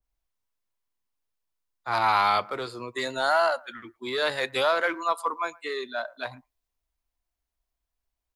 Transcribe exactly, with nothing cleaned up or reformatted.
Ah, pero eso no tiene nada, te lo cuidas. Debe haber alguna forma en que la, la gente...